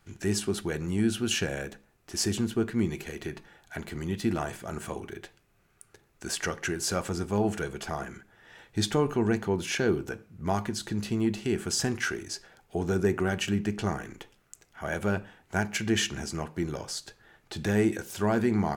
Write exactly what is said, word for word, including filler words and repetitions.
This was where news was shared, decisions were communicated, and community life unfolded. The structure itself has evolved over time. Historical records show that markets continued here for centuries, although they gradually declined. However, that tradition has not been lost. Today, a thriving market